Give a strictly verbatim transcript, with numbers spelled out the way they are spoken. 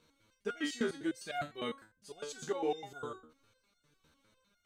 The issue has a good stat book, so let's just go over